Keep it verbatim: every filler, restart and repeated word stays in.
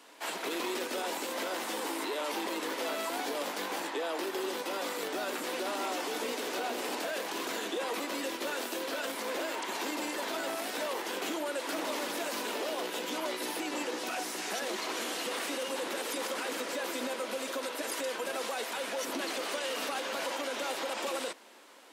We be the best, best, yeah, we be the best, yeah, we be the best, best, yeah, we be the best, hey, yeah, we be the best, best, hey, we be the best, yo, you wanna come on and test, oh, you want to see we the best, hey, can't see that we're the best, yeah, so I suggest you never really come and test it, but otherwise I will smash your friends, fight like a full of dust, but I fall on the